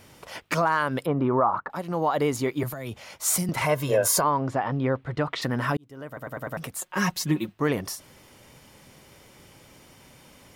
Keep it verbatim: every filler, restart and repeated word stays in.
glam indie rock. I don't know what it is. You're you're very synth heavy yeah. in songs and your production and how you deliver. It's absolutely brilliant.